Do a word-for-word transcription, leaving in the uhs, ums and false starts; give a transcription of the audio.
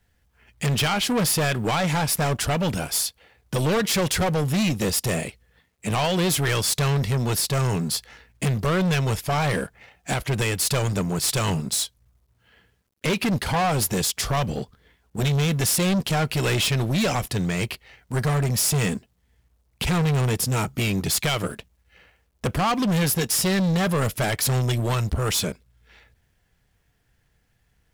And Joshua said, Why hast thou troubled us? The Lord shall trouble thee this day. And all Israel stoned him with stones, and burned them with fire, after they had stoned them with stones. Achan caused this trouble when he made the same calculation we often make regarding sin, counting on its not being discovered. The problem is that sin never affects only one person.